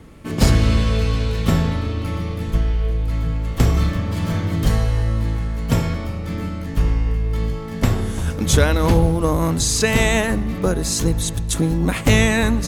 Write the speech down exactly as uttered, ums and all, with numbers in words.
I'm trying to hold on to sand, but it slips between my hands.